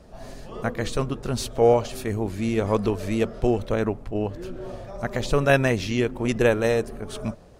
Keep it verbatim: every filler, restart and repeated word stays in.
na questão do transporte, ferrovia, rodovia, porto, aeroporto, na questão da energia, com hidrelétricas, com